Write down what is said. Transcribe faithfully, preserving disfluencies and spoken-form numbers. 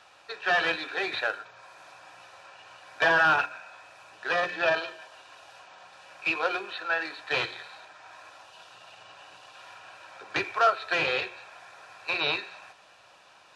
Spiritual elevation, there are gradual evolutionary stages. The Vipra stage is